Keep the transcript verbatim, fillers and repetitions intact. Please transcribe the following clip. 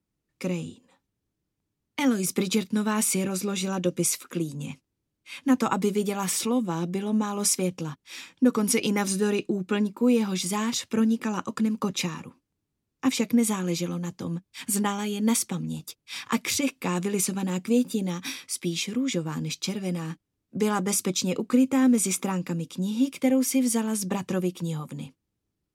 Crane. Eloise Bridgertonová si rozložila dopis v klíně. Na to, aby viděla slova, bylo málo světla. Dokonce i navzdory úplňku, jehož zář pronikala oknem kočáru. Avšak nezáleželo na tom, znala je nazpaměť a křehká vylisovaná květina, spíš růžová než červená, byla bezpečně ukrytá mezi stránkami knihy, kterou si vzala z bratrovy knihovny.